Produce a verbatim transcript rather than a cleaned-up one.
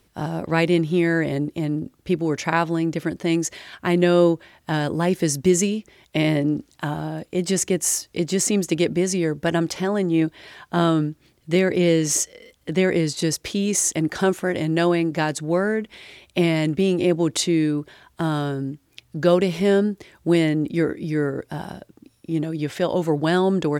uh, right in here, and, and people were traveling, different things. I know uh, life is busy, and uh, it just gets it just seems to get busier. But I'm telling you, um, there is there is just peace and comfort in knowing God's word and being able to um, go to Him when you're you're uh, you know you feel overwhelmed or